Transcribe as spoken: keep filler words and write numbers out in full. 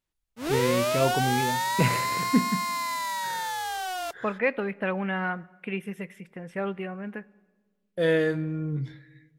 ¿Qué, qué hago con mi vida? ¿Por qué? ¿Tuviste alguna crisis existencial últimamente? Em,